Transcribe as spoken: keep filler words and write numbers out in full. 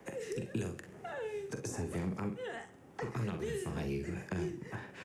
Look, Sophie, I'm, I'm, I'm not going to fire you. Um,